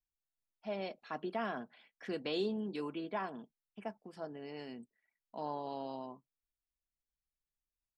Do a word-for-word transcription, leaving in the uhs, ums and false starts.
해, 밥이랑 그 메인 요리랑 해갖고서는, 어,